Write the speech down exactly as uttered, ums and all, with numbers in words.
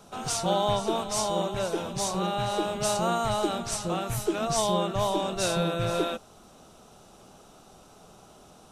آنال محرم فصل آنال